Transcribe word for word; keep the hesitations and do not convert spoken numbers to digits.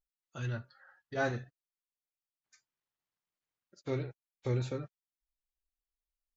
Aynen. Yani söyle söyle söyle.